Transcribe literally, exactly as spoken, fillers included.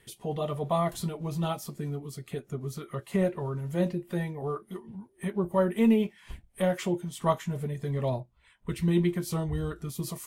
It was pulled out of a box, and it was not something that was a kit that was a kit or an invented thing, or it required any actual construction of anything at all, which made me concerned. We were, this was a